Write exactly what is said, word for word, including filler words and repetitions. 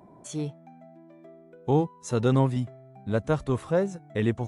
Si. Oh, ça donne envie. La tarte aux fraises, elle est pour